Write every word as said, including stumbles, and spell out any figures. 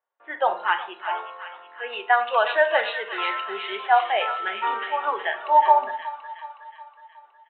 自动化系统可以当作身份识别、储值、消费、门禁出入等多功能。